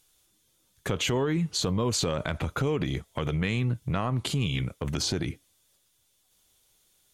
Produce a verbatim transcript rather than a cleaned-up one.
Kachori, samosa, and pakodi are the main namkeen of the city.